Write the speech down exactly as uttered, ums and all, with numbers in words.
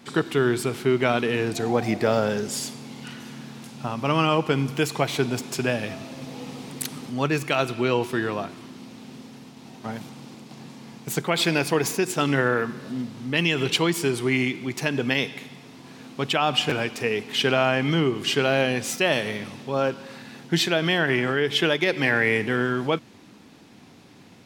descriptors of who God is or what he does. Uh, but I want to open this question this today. What is God's will for your life? Right? It's a question that sort of sits under many of the choices we, we tend to make. What job should I take? Should I move? Should I stay? What? Who should I marry? Or should I get married? Or what